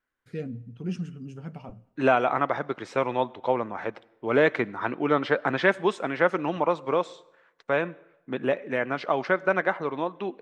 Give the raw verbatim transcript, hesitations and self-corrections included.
كريستيانو، ما تقوليش مش مش بحب حد. لا لا انا بحب كريستيانو رونالدو قولا واحدا، ولكن هنقول انا شايف انا شايف بص انا شايف ان هم راس براس، فاهم؟ لا- لان أنا ش- او شايف ده نجاح لرونالدو